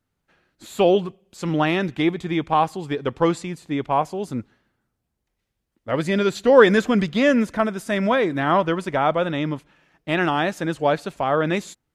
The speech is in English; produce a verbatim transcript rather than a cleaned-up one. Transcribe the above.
sold some land, gave it to the apostles, the, the proceeds to the apostles, and that was the end of the story. And this one begins kind of the same way. Now, there was a guy by the name of Ananias and his wife Sapphira, and they